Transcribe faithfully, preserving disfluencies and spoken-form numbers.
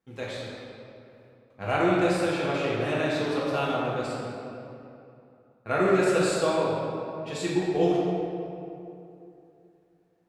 textu. Radujte se, že vaše jména jsou zapsána v nebesích. Radujte se z toho, že si Bůh použil.